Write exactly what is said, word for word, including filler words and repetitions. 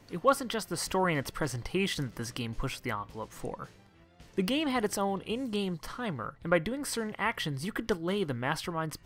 It wasn't just the story and its presentation that this game pushed the envelope for. The game had its own in-game timer, and by doing certain actions you could delay the mastermind's